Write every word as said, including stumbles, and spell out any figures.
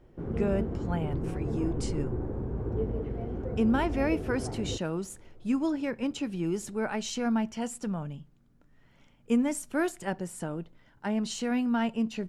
Good plan for you too. In my very first two shows, you will hear interviews where I share my testimony. In this first episode, I am sharing my interview